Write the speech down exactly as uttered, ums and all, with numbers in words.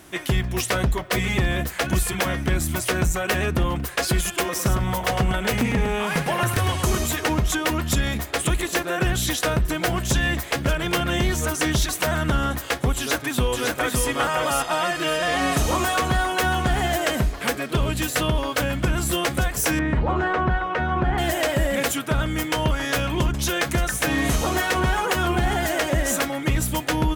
Ekipi pushtojnë kopije, kur si mu e pes feste za redom, svi žuto samo ona nije. Ona stalno uči, uči, uči, svojke će da reši šta te muči. Danima ne izlaziš iz stana, hoćeš da ti zove taksi mala, ajde. Ole, ole, ole, ole, hajde dođi zove brzo taksi. Ole, ole, ole, ole, neću da mi moje luče kasi. Ole, ole, ole, ole, samo mi smo budali.